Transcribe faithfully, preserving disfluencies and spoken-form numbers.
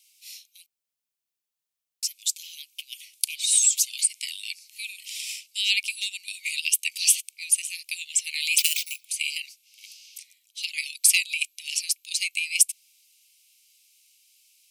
semmoista hankkivan sillä sitellaan. Kyllä mä oon ainakin huomannut omien lasten kanssa, että kyllä se sähköhammasharja lisää niin siihen harjaukseen liittyvää semmoista positiivista.